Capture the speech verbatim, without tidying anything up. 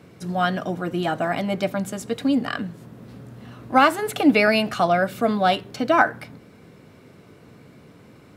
one over the other and the differences between them. Rosins can vary in color from light to dark.